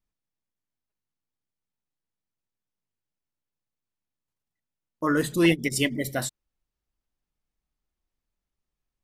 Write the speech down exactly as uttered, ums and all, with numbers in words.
O lo estudian que siempre estás.